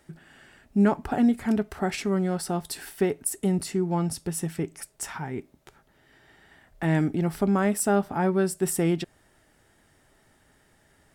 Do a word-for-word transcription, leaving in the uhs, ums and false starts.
Not put any kind of pressure on yourself to fit into one specific type. Um, you know, for myself, I was the sage.